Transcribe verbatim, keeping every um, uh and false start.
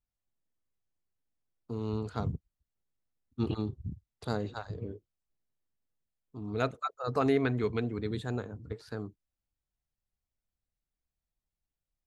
อืมครับอืมอืมใช่ใช่เอออืมแล้วแล้วตอนนี้มันอยู่มันอยู่ดิวิชั่นไหนครับเอ็กเซม